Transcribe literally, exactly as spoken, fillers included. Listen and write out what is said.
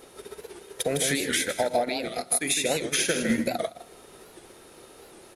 同时也是澳大利亚最享有盛誉的